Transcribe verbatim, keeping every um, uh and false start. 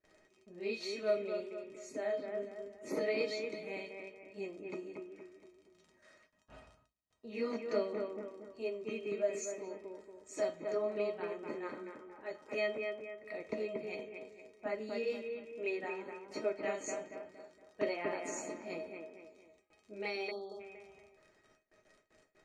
विश्व में सर्वश्रेष्ठ है हिंदी। यूं तो हिंदी दिवस को शब्दों में बांधना अत्यंत कठिन है, पर ये मेरा छोटा सा प्रयास है। मैं